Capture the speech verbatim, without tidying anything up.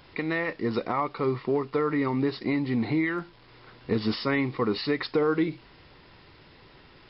Looking at is an Alco four thirty on this engine here. Is the same for the six thirty.